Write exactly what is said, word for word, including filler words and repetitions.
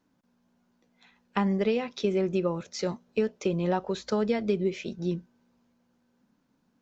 Andrea chiese il divorzio e ottenne la custodia dei due figli.